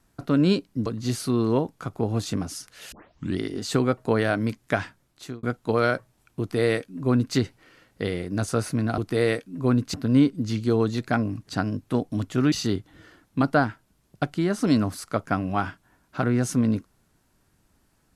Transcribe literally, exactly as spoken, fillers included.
後に時数を確保します。小学校やみっか、中学校やうてごにち、えー、夏休みのうてごにちに授業時間ちゃんと持ちるし、また秋休みのふつかかんは春休みに